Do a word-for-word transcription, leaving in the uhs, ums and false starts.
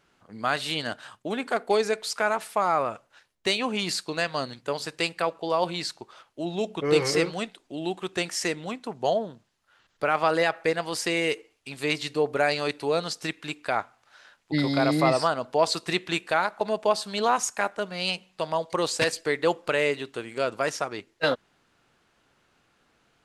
Imagina. A única coisa é que os caras falam. Tem o risco, né, mano? Então você tem que calcular o risco. O lucro tem que ser Aham. muito, o lucro tem que ser muito bom para valer a pena você, em vez de dobrar em oito anos, triplicar. Porque o cara fala, Isso. mano, eu posso triplicar, como eu posso me lascar também, tomar um processo, perder o prédio, tá ligado? Vai saber.